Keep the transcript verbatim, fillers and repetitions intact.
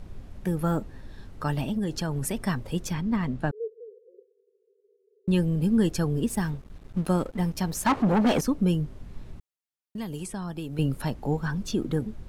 Từ vợ, có lẽ người chồng sẽ cảm thấy chán nản và nhưng nếu người chồng nghĩ rằng vợ đang chăm sóc bố mẹ giúp mình là lý do để mình phải cố gắng chịu đựng.